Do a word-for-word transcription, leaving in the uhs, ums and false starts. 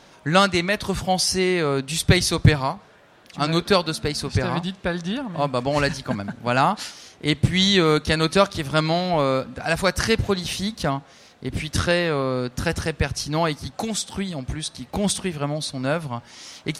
l'un des maîtres français euh, du space opéra, tu un auteur de space opéra. Je t'avais dit de pas le dire. Mais... Oh bah bon, on l'a dit quand même. Voilà. Et puis euh, qui est un auteur qui est vraiment euh, à la fois très prolifique hein, et puis très euh, très très pertinent et qui construit en plus, qui construit vraiment son œuvre et qui